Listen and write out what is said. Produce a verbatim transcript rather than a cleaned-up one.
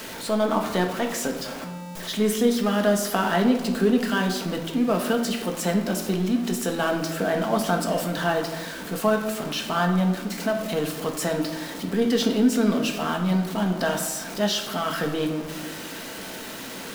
sondern auch der Brexit. Schließlich war das Vereinigte Königreich mit über vierzig Prozent das beliebteste Land für einen Auslandsaufenthalt, gefolgt von Spanien mit knapp elf Prozent. Die britischen Inseln und Spanien waren das der Sprache wegen.